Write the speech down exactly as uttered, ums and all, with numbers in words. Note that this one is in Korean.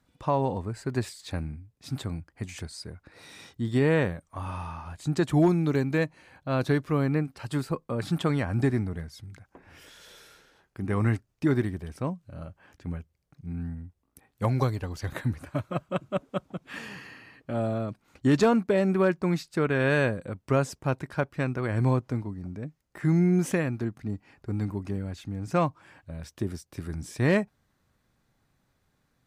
Power of Sebastian 신청해 주셨어요. 이게 아 진짜 좋은 노래인데 아, 저희 프로에는 자주 서, 어, 신청이 안 되는 노래였습니다. 근데 오늘 띄워드리게 돼서 아, 정말 음, 영광이라고 생각합니다. 아, 예전 밴드 활동 시절에 브라스 파트 카피한다고 애먹었던 곡인데 금세 엔돌핀이 돋는 곡이에요 하시면서 아, 스티브 스티븐스의